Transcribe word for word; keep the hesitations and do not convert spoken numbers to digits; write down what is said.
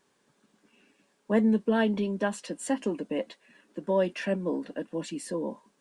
When the blinding dust had settled a bit, the boy trembled at what he saw.